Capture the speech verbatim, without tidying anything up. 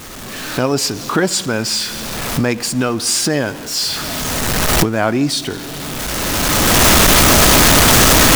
Now listen, Christmas makes no sense without Easter.